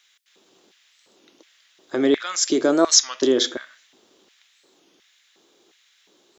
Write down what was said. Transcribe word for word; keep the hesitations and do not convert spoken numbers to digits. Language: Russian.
американский канал смотрешка